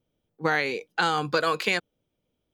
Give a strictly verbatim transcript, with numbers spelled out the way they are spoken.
Right. Um, but on campus